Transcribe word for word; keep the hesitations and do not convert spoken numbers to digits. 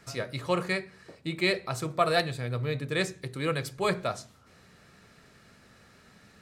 y Jorge, y que hace un par de años, en el dos mil veintitrés, estuvieron expuestas